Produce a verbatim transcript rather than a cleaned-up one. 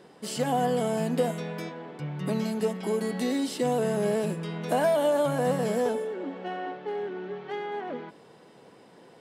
Shaloenda ningekurudisha wewe.